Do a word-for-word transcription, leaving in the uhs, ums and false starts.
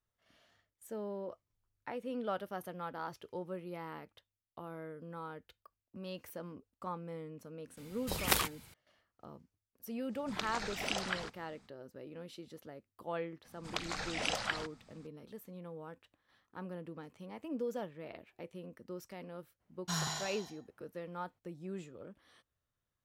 So I think a lot of us are not asked to overreact or not make some comments or make some rude comments. Uh, so you don't have those female characters where, you know, she's just like called somebody's bullshit out and been like, listen, you know what? I'm going to do my thing. I think those are rare. I think those kind of books surprise you because they're not the usual.